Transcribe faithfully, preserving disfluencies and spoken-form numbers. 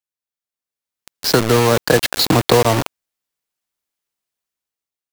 Садовая тачка с мотором.